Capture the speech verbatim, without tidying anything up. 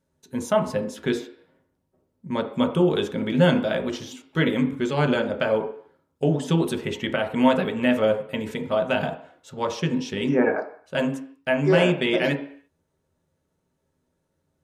in some sense, because my, my daughter's going to be learning about it, which is brilliant, because I learned about all sorts of history back in my day, but never anything like that. So why shouldn't she? Yeah. And and yeah. maybe... and.